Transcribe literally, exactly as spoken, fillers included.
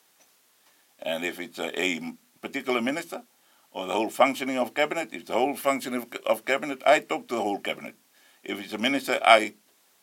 And if it's a, a particular minister or the whole functioning of cabinet, if the whole functioning of, of cabinet, I talk to the whole cabinet. If it's a minister, I